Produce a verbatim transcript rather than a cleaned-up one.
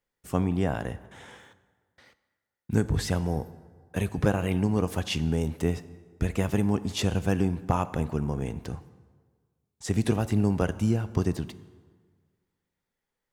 familiare. Noi possiamo recuperare il numero facilmente perché avremo il cervello in pappa in quel momento. Se vi trovate in Lombardia potete